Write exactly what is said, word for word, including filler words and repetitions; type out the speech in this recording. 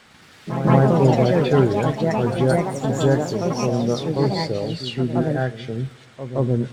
Mycobacteria eject ejected from the host cells through the action of an